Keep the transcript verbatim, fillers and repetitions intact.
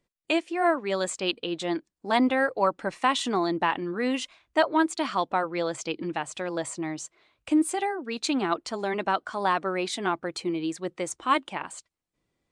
If you're a real estate agent, lender, or professional in Baton Rouge that wants to help our real estate investor listeners, consider reaching out to learn about collaboration opportunities with this podcast.